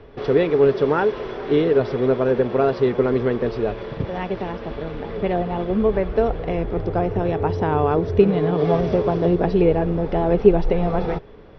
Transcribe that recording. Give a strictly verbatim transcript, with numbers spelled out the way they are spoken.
hecho bien, que hemos hecho mal, y la segunda parte de temporada seguir con la misma intensidad. Perdona que te haga esta pregunta, pero en algún momento eh, por tu cabeza había pasado, Agustín, en algún momento cuando ibas liderando cada vez ibas teniendo más ventaja.